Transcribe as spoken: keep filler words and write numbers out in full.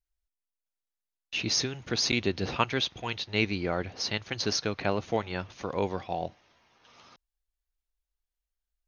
She soon proceeded to Hunters Point Navy Yard, San Francisco, California, for overhaul.